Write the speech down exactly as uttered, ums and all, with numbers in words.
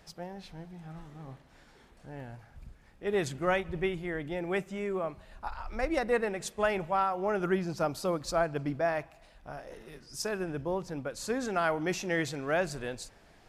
Spanish, maybe? I don't know. Man, it is great to be here again with you. Um, I, maybe I didn't explain why. One of the reasons I'm so excited to be back, uh, it said in the bulletin, but Susan and I were missionaries in residence